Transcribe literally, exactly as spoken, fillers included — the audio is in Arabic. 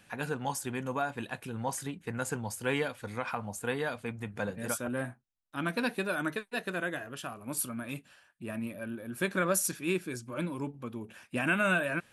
حاجات المصري منه بقى، في الاكل المصري، في الناس المصريه، في الراحه المصريه، في ابن البلد. ايه يا رايك؟ سلام. انا كده كده انا كده كده راجع يا باشا على مصر. انا ايه يعني ال- الفكره بس في ايه، في اسبوعين اوروبا دول يعني. انا يعني